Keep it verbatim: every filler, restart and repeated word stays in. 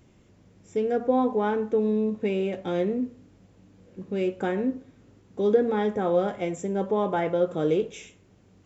Singapore Kwangtung Hui Kuan Golden Mile Tower and Singapore Bible College